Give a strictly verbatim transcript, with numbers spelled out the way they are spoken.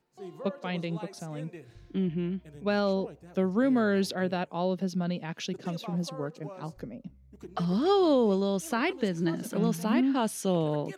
book binding, book selling. Mm-hmm. Well, the rumors are that all of his money actually comes from his work in alchemy. Oh, a little side business, a little side hustle.